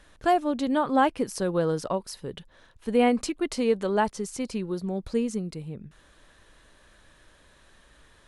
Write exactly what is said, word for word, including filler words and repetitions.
Clerval did not like it so well as Oxford, for the antiquity of the latter city was more pleasing to him.